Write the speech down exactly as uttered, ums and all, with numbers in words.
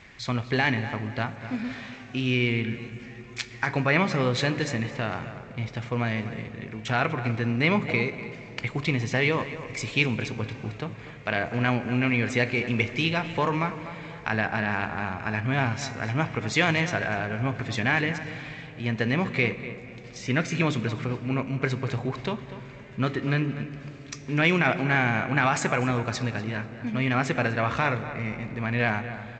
son los planes de la facultad. Uh-huh. Y el, acompañamos a los docentes en esta, en esta forma de, de, de luchar, porque entendemos que es justo y necesario exigir un presupuesto justo para una, una universidad que investiga, forma a, la, a, la, a, las, nuevas, a las nuevas profesiones, a, la, a los nuevos profesionales, y entendemos que si no exigimos un presupuesto, un, un presupuesto justo, no, te, no, no hay una, una, una base para una educación de calidad, no hay una base para trabajar eh, de manera